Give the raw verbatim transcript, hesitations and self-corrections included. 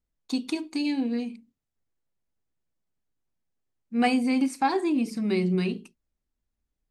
que que eu tenho a ver? Mas eles fazem isso mesmo, hein?